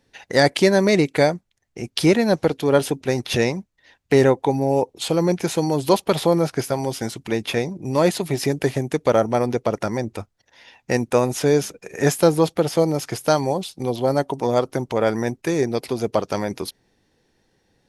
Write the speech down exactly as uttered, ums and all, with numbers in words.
Eh, Aquí en América eh, quieren aperturar supply chain, pero como solamente somos dos personas que estamos en supply chain, no hay suficiente gente para armar un departamento. Entonces, estas dos personas que estamos nos van a acomodar temporalmente en otros departamentos.